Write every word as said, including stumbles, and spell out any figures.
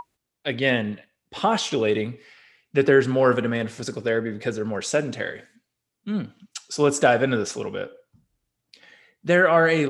again, postulating that there's more of a demand for physical therapy because they're more sedentary. Mm. So let's dive into this a little bit. There are a